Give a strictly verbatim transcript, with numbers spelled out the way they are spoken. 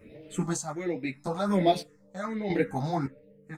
Su bisabuelo, Víctor Ladomas, era un hombre común, el